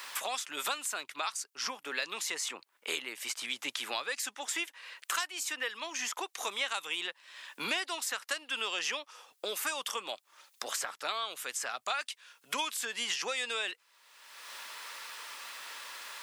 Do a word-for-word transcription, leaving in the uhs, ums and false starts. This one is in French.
France le vingt-cinq mars, jour de l'Annonciation. Et les festivités qui vont avec se poursuivent traditionnellement jusqu'au premier avril. Mais dans certaines de nos régions, on fait autrement. Pour certains, on fête ça à Pâques, d'autres se disent Joyeux Noël